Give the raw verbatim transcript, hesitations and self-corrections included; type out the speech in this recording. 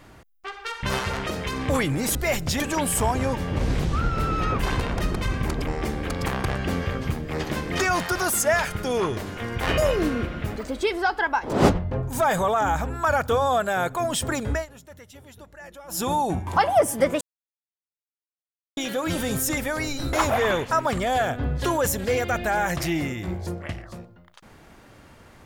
O início perdido de um sonho deu tudo certo! Hum, detetives ao trabalho! Vai rolar maratona com os primeiros detetives do Prédio Azul! Olha isso, detetive! Invencível e incrível! Amanhã, duas e meia da tarde!